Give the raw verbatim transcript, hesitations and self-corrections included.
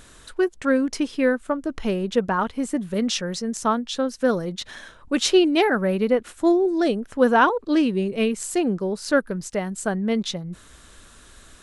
withdrew to hear from the page about his adventures in Sancho's village, which he narrated at full length without leaving a single circumstance unmentioned.